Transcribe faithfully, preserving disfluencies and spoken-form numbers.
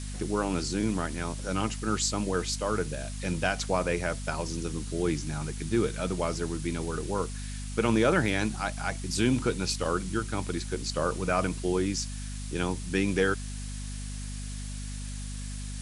that we're on a Zoom right now, an entrepreneur somewhere started that. And that's why they have thousands of employees now that could do it. Otherwise, there would be nowhere to work. But on the other hand, I, I, Zoom couldn't have started, your companies couldn't start without employees, you know, being there.